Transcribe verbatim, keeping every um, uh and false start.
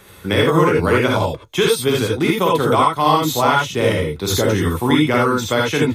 neighborhood and ready to help. Just visit leaf filter dot com slash day to schedule your free gutter inspection